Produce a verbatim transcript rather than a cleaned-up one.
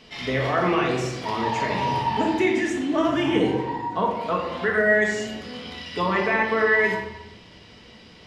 There are mice on the train. Look, they're just loving it. Oh, oh, reverse. Going backwards.